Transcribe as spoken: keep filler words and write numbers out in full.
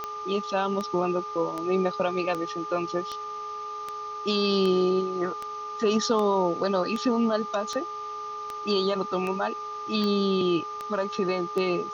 y estábamos jugando con mi mejor amiga de ese entonces. Y se hizo, bueno, hice un mal pase y ella lo tomó mal y por accidente